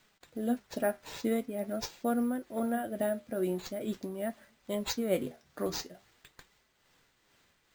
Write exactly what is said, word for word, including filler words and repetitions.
Los Traps siberianos forman una gran provincia ígnea en Siberia, Rusia.